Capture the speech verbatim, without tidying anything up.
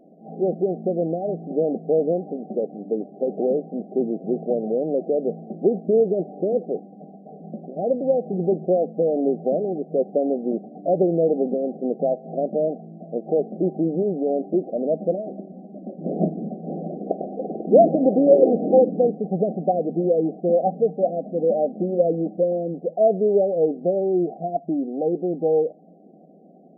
Yes, yes, Kevin Madison going to program some discussions, but it's takeaways from Cougars week one win. Look at the week two against Stanford. How did the rest of the Big twelve fare in week one? We'll discuss some of the other notable games from across the conference. And of course, T C U, U N C coming up tonight. Welcome to B Y U Sports Nation, presented by the B Y U Store, official outfitter of B Y U fans everywhere. A very happy Labor Day